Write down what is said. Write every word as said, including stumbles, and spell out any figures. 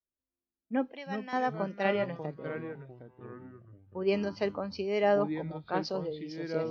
no prueban nada contrario a nuestra teoría, pudiendo ser considerados como casos de disociación